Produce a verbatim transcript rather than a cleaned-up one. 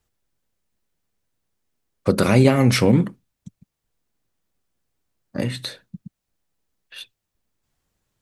Vor drei Jahren schon? Echt?